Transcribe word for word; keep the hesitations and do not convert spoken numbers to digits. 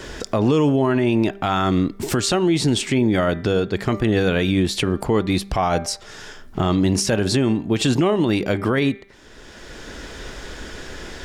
A little warning, um, for some reason StreamYard, the, the company that I use to record these pods um, instead of Zoom, which is normally a great